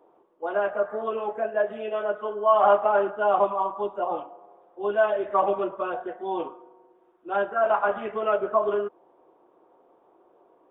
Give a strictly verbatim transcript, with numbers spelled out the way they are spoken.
ولا تكونوا كالذين نسوا الله فأنساهم أنفسهم أولئك هم الفاسقون. ما زال حديثنا بفضل الله